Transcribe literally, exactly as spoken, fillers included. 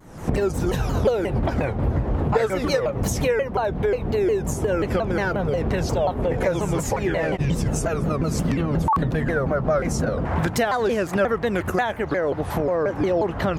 Because doesn't get scared by big dudes that are coming out of me pissed off because of mosquitoes. He says the mosquitoes fucking take care of my body, so. Vitaly has never been to Cracker Barrel before at the old country.